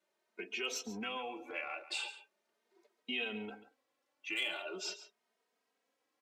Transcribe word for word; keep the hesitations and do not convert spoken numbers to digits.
But just know that in jazz,